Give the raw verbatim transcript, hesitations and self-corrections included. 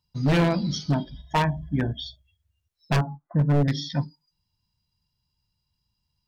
A mirror is not five years, but the release of